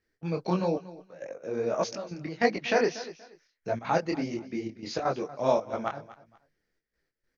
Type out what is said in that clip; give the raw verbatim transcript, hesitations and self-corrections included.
هم يكونوا آه، اصلا بيهاجم شرس. لما حد بي بي بيساعده اه لما